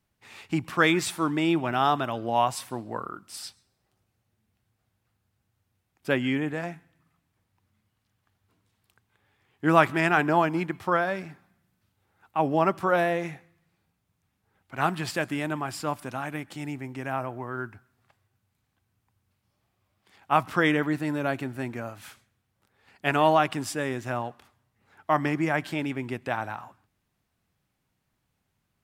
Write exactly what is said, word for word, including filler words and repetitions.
He prays for me when I'm at a loss for words. Is that you today? You're like, man, I know I need to pray. I want to pray. But I'm just at the end of myself that I can't even get out a word. I've prayed everything that I can think of. And all I can say is help. Or maybe I can't even get that out.